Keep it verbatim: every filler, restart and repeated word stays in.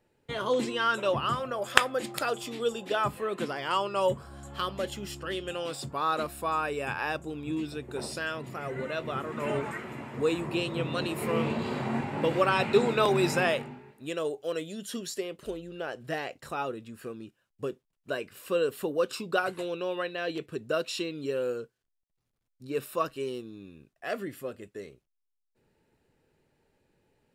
Josiando, I don't know how much clout you really got for it, because like, I don't know how much you streaming on Spotify, or Apple Music, or SoundCloud, whatever. I don't know where you getting your money from. But what I do know is that, you know, on a YouTube standpoint, you're not that clouded, you feel me? But like for for what you got going on right now, your production, your your fucking every fucking thing.